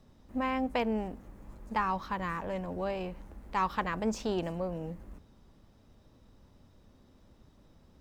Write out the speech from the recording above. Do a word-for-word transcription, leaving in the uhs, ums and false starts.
แม่งเป็นดาวคณะเลยนะเว้ยดาวคณะบัญชีนะมึง